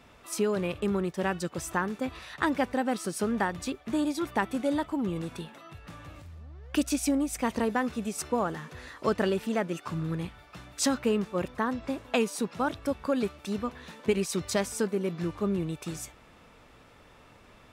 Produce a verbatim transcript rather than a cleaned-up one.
azione e monitoraggio costante anche attraverso sondaggi dei risultati della community. Che ci si unisca tra i banchi di scuola o tra le fila del comune, ciò che è importante è il supporto collettivo per il successo delle Blue Communities.